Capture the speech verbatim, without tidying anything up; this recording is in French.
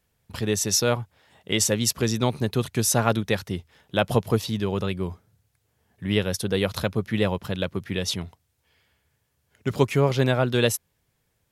prédécesseur, et sa vice-présidente n'est autre que Sara Duterte, la propre fille de Rodrigo. Lui reste d'ailleurs très populaire auprès de la population. Le procureur général de la